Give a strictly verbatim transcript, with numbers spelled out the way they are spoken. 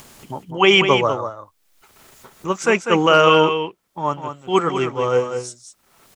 way below. It looks like the low on the quarterly was